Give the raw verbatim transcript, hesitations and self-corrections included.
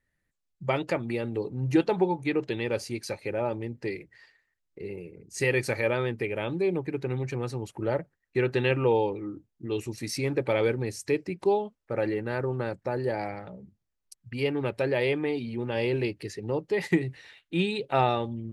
van cambiando. Yo tampoco quiero tener así exageradamente, eh, ser exageradamente grande, no quiero tener mucha masa muscular, quiero tener lo, lo suficiente para verme estético, para llenar una talla bien, una talla M y una L que se note, y